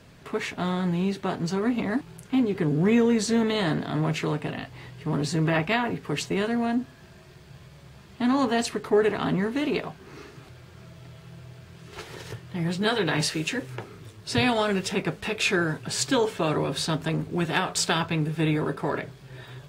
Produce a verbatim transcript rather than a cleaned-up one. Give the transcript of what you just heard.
push on these buttons over here, and you can really zoom in on what you're looking at. If you want to zoom back out, you push the other one, and all of that's recorded on your video. Now here's another nice feature. Say I wanted to take a picture, a still photo of something without stopping the video recording.